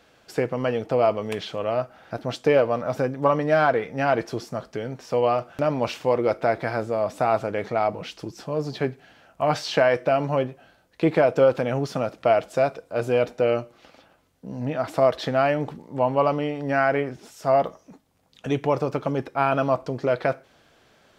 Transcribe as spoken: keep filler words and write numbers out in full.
Szépen megyünk tovább a műsorral. Hát most tél van, az egy valami nyári, nyári cuccnak tűnt, szóval nem most forgatták ehhez a százalék lábos cucchoz, úgyhogy azt sejtem, hogy ki kell tölteni huszonöt percet, ezért uh, mi a szart csináljunk. Van valami nyári szar riportotok, amit á, nem adtunk le,